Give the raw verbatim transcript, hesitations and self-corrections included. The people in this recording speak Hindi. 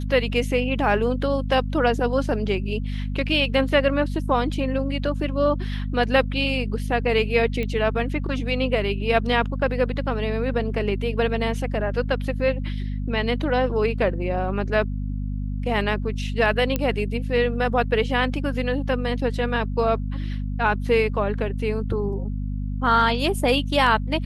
उस तरीके से ही ढालूं तो तब थोड़ा सा वो समझेगी। क्योंकि एकदम से अगर मैं उससे फोन छीन लूंगी तो फिर वो मतलब कि गुस्सा करेगी और चिड़चिड़ापन, फिर कुछ भी नहीं करेगी, अपने आप को कभी कभी तो कमरे में भी बंद कर लेती है। एक बार मैंने ऐसा करा तो तब से फिर मैंने थोड़ा वो ही कर दिया, मतलब कहना कुछ ज्यादा नहीं कहती थी। फिर मैं बहुत परेशान थी कुछ दिनों से, तब मैंने सोचा मैं आपको अब आपसे कॉल करती हूँ तो। हाँ, ये सही किया आपने।